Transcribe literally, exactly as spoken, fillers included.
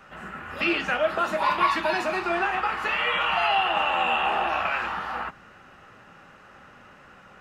Tilda, buen pase para Maxi Palesa dentro del área. ¡Maxi!